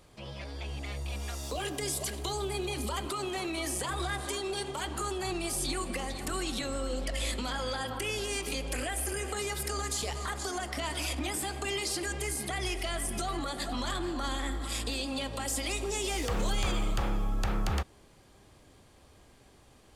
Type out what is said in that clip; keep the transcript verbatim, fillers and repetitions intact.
Гордость полными вагонами, золотыми погонами с юга дуют молодые ветра, срывая в клочья облака. Не забыли, шлют издалека с дома мама, и не последняя любовь.